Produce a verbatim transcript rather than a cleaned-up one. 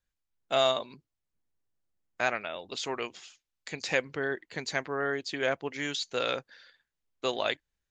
um, I don't know, the sort of contemporary contemporary to apple juice, the the like